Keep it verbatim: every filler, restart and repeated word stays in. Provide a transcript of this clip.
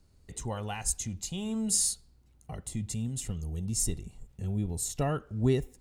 to our last two teams, our two teams from the Windy City. And we will start with